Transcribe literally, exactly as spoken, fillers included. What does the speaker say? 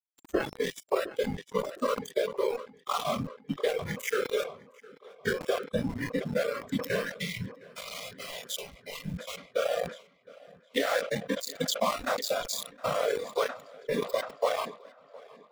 friend-based question is what I want to get going. Um, you got to make sure that you're adapting to get better security uh, at some point. But, uh, yeah, I think it's it's fun. That's that's uh, it's like it's like a playoff.